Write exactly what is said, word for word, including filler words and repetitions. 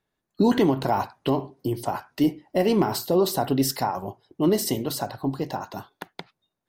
L'ultimo tratto, infatti, è rimasto allo stato di scavo, non essendo stata completata.